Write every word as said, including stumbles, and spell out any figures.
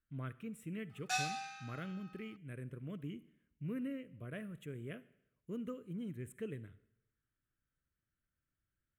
ᱢᱟᱨᱠᱤᱱ ᱥᱤᱱᱮᱴ ᱡᱚᱠᱷᱚᱱ ᱢᱟᱨᱟᱝ ᱢᱚᱱᱛᱨᱤ ᱱᱚᱨᱮᱱᱫᱨᱚ ᱢᱳᱫᱤ ᱢᱟᱹᱱᱮ ᱵᱟᱰᱟᱭ ᱦᱚᱪᱚᱭᱮᱭᱟ ᱩᱱᱫᱚ ᱤᱧᱤᱧ ᱨᱟᱹᱥᱠᱟᱹ ᱞᱮᱱᱟ ᱾